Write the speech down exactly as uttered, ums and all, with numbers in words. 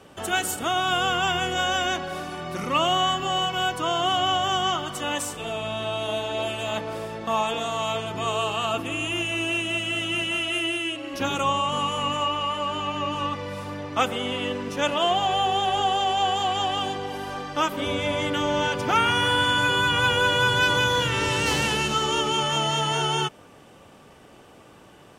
A vincerò, a fino a cielo.